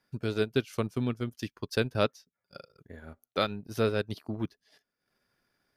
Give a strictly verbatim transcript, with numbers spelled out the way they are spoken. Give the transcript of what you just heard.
ein Percentage von fünfundfünfzig Prozent hat, äh, ja. dann ist das halt nicht gut.